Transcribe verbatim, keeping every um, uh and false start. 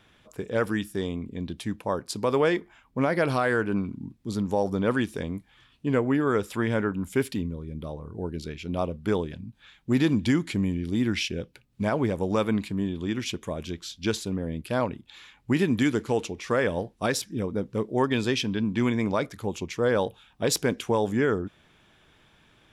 the everything into two parts. So by the way, when I got hired and was involved in everything, you know, we were a three hundred fifty million dollars organization, not a billion. We didn't do community leadership. Now we have eleven community leadership projects just in Marion County. We didn't do the Cultural Trail. I, you know, the, the organization didn't do anything like the Cultural Trail. I spent twelve years